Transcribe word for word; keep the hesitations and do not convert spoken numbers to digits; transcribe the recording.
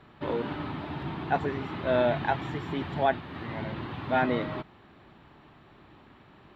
access access point ba này